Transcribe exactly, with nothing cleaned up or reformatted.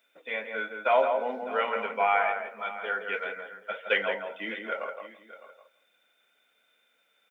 stances, cells won't grow and divide unless they're given a signal to do so.